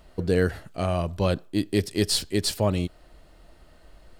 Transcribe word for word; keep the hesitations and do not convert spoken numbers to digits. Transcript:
there, uh, but it, it, it's it's funny.